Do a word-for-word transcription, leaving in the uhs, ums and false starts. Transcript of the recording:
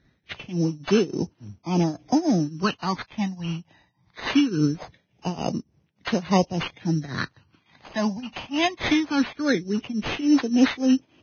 can we do on our own? What else can we choose um, to help us come back? So we can choose our story. We can choose initially